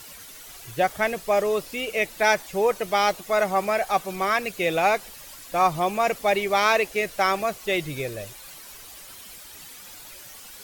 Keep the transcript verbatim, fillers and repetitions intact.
जखन पड़ोसी एकटा छोट बात पर हमर अपमान केलक तऽ हमर परिवारके तामस चढ़ि गेलै।